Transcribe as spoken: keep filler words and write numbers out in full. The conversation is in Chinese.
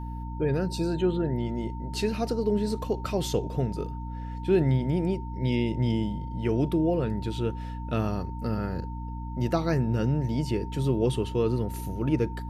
对，那其实就是你你其实它这个东西是靠靠手控制的，就是你你你你你油多了，你就是呃呃，你大概能理解，就是我所说的这种浮力的